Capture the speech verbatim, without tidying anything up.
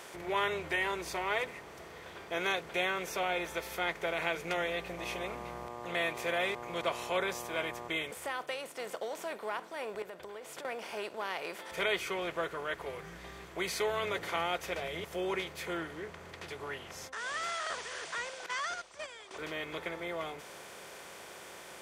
one downside, and that downside is the fact that it has no air conditioning. Man, today was the hottest that it's been. Southeast is also grappling with a blistering heat wave. Today surely broke a record. We saw on the car today forty-two degrees. Ah, I'm melting! The man looking at me while I'm